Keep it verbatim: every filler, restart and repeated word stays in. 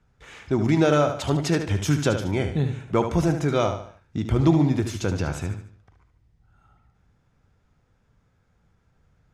근데 우리나라 전체 대출자 중에 네. 몇 퍼센트가 이 변동금리 대출자인지 아세요?